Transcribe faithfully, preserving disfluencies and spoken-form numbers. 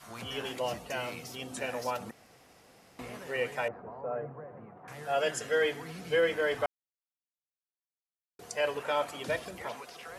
nearly like um, the internal one, rare cases. So uh, that's a very, very, very bad how to look after your vacuum pump.